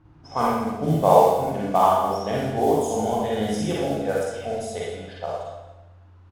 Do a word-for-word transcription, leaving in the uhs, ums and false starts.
fanden Umbauten im Bahnhof Lemgo zur Modernisierung der Erziehungstechnik statt.